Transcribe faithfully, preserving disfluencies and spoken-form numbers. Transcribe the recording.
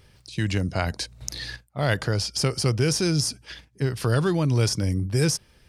Huge impact. All right, Chris. So, so this is for everyone listening, this